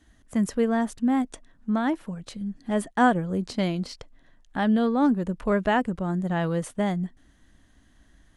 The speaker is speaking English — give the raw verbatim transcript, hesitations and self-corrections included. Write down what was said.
Since we last met, my fortune has utterly changed. I'm no longer the poor vagabond that I was then.